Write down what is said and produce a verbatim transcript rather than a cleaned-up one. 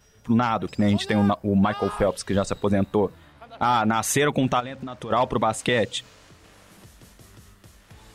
pro nado, que nem a gente tem o, o Michael Phelps, que já se aposentou. Ah, nasceram com talento natural pro basquete.